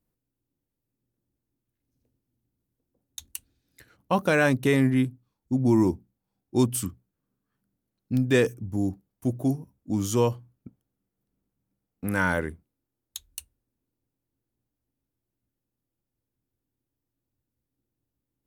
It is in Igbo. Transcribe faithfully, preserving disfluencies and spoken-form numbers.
Ọkara nke nri ugboro otu nde bụ puku ụzọ narị.